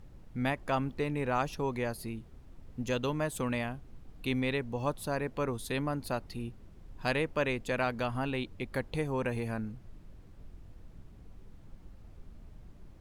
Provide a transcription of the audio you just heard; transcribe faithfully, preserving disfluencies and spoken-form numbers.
ਮੈਂ ਕੰਮ 'ਤੇ ਨਿਰਾਸ਼ ਹੋ ਗਿਆ ਸੀ ਜਦੋਂ ਮੈਂ ਸੁਣਿਆ ਕਿ ਮੇਰੇ ਬਹੁਤ ਸਾਰੇ ਭਰੋਸੇਮੰਦ ਸਾਥੀ ਹਰੇ ਭਰੇ ਚਰਾਗਾਹਾਂ ਲਈ ਇਕੱਠੇ ਹੋ ਰਹੇ ਹਨ।